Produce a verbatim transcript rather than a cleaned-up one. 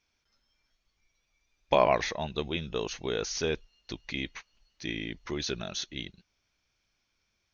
Bars on the windows were set to keep the prisoners in.